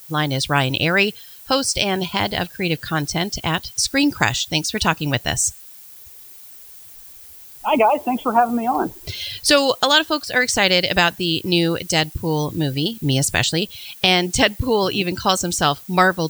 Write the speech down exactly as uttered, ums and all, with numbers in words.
line is Ryan Arey, host and head of creative content at Screen Crush. Thanks for talking with us. Hi, guys. Thanks for having me on. So a lot of folks are excited about the new Deadpool movie, me especially, and Deadpool even calls himself Marvel